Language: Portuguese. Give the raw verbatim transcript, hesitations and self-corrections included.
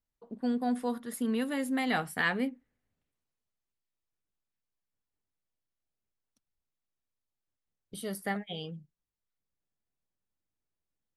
com um conforto assim mil vezes melhor, sabe? Justamente.